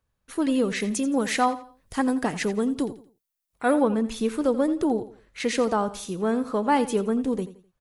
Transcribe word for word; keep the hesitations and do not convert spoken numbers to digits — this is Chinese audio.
腹里有神经末梢，它能感受温度，而我们皮肤的温度是受到体温和外界温度的